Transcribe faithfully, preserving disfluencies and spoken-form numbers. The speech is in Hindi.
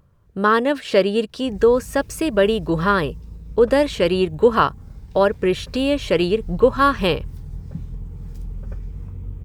मानव शरीर की दो सबसे बड़ी गुहाएँ उदर शरीर गुहा और पृष्ठीय शरीर गुहा हैं।